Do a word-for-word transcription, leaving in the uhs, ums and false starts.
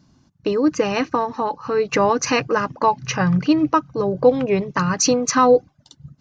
表姐放學去左赤鱲角長天北路公園打韆鞦